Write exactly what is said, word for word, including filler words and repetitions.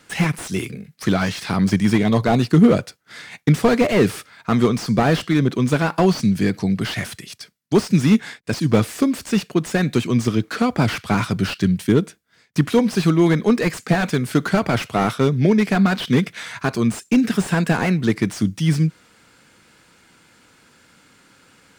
Herz legen. Vielleicht haben Sie diese ja noch gar nicht gehört. In Folge elf haben wir uns zum Beispiel mit unserer Außenwirkung beschäftigt. Wussten Sie, dass über fünfzig Prozent durch unsere Körpersprache bestimmt wird? Diplompsychologin und Expertin für Körpersprache Monika Matschnick hat uns interessante Einblicke zu diesem